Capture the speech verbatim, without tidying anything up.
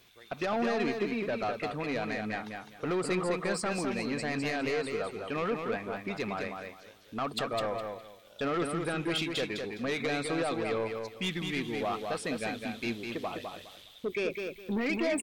အပြောင်းလဲတွေတိတိတတ်တာဖြစ်ထွန်းနေတာနဲ့အမျှဘလို့စိန်ခေါ်ကဲဆန်းမှုတွေနဲ့ရင်ဆိုင်နေရလဲဆိုတာကိုကျွန်တော်တို့ကိုယ်တိုင်ကသိကြပါတယ်။နောက်တစ်ချက်ကတော့ကျွန်တော်တို့စူးစမ်းတွေ့ရှိချက်တွေကိုအမေရိကန်အစိုးရကိုရောပြည်သူတွေကိုပါသက်ဆိုင်ကံပေးဖို့ဖြစ်ပါတယ်။ဟုတ်ကဲ့အမေရိကန်